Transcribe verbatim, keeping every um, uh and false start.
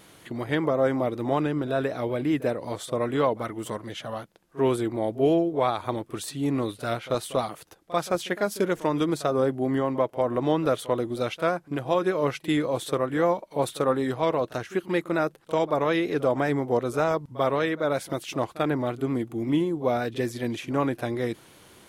که مهم برای مردمان ملل اولی در استرالیا برگزار می شود. روز مابو و همه‌پرسی نوزده شصت و هفت. پس از شکست رفراندوم صدای بومیان به پارلمان در سال گذشته، نهاد آشتی استرالیا استرالیایی ها را تشویق می کند تا برای ادامه مبارزه برای به رسمیت شناختن مردم بومی و جزیره نشینان تنگه